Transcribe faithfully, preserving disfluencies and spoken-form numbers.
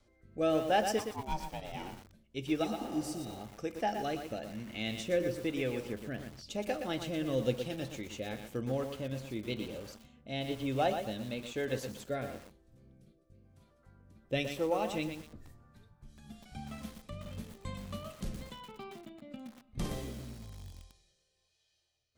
Well, that's it from us for now. If you like what you saw, click that like button and share this video with your friends. Check out my channel, The Chemistry Shack, for more chemistry videos, and if you like them, make sure to subscribe. Thanks for watching!